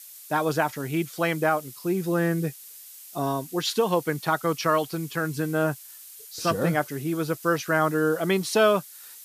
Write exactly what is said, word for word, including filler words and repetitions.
That was after he'd flamed out in Cleveland. Um, we're still hoping Taco Charlton turns into something sure. after he was a first rounder. I mean, so